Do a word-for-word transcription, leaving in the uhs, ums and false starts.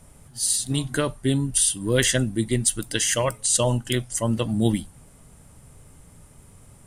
Sneaker Pimp's version begins with a short sound clip from the movie.